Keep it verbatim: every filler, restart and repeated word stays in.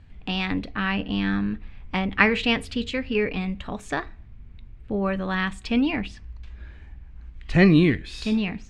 and I am an Irish dance teacher here in Tulsa for the last ten years. Ten years? Ten years.